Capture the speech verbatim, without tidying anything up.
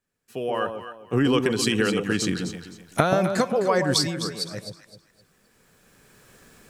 for who are you looking to see here in the preseason? A um, couple wide receivers. I think.